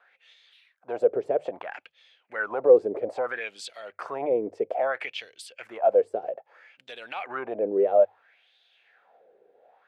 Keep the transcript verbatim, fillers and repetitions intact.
There's a perception gap where liberals and conservatives are clinging to caricatures of the other side that are not rooted in reality.